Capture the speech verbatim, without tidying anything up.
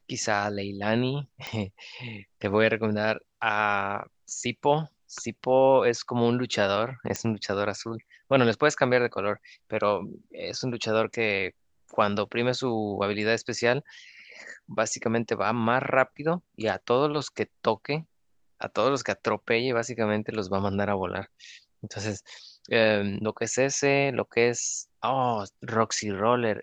quizá Leilani. Te voy a recomendar a Sipo. Sipo es como un luchador, es un luchador azul. Bueno, les puedes cambiar de color, pero es un luchador que cuando oprime su habilidad especial, básicamente va más rápido y a todos los que toque, a todos los que atropelle, básicamente los va a mandar a volar. Entonces, em, lo que es ese, lo que es, oh, Roxy Roller,